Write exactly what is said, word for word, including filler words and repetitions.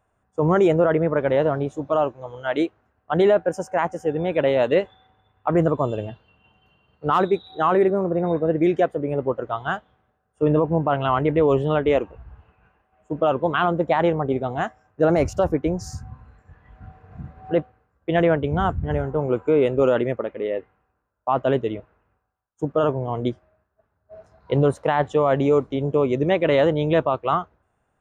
So முன்னாடி எந்த ஒரு அடிமைப்பட கிடையாது, வண்டி சூப்பராக இருக்குங்க. முன்னாடி வண்டியில் பெருசாக ஸ்க்ராச்சஸ் எதுவுமே கிடையாது. அப்படி இந்த பக்கம் வந்துடுங்க. நாலு பீக் நாலு வீலுக்கும் பார்த்தீங்கன்னா உங்களுக்கு வந்து வீல் கேப்ஸ் அப்படிங்கிறது போட்டிருக்காங்க. ஸோ இந்த பக்கம் பாருங்களேன், வண்டி அப்படியே ஒரிஜினாலிட்டியாக இருக்கும், சூப்பராக இருக்கும். மேலே வந்து கேரியர் மாட்டியிருக்காங்க, இதெல்லாமே எக்ஸ்ட்ரா ஃபிட்டிங்ஸ். அப்படியே பின்னாடி வந்துட்டிங்கன்னா பின்னாடி வந்துட்டு உங்களுக்கு எந்த ஒரு அடிமைப்பட கிடையாது, பார்த்தாலே தெரியும். சூப்பராக இருக்குங்க வண்டி, எந்த ஒரு ஸ்க்ராச்சோ அடியோ டின்ட்டோ எதுவுமே கிடையாது, நீங்களே பார்க்கலாம்.